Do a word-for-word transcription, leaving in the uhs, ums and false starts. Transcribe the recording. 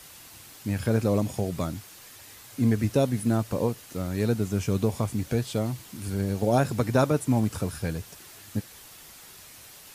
מייחלת לעולם חורבן. היא מביטה בבנה הפעוט, הילד הזה שעודו חף מפשע, ורואה איך בגדה בעצמו מתחלחלת.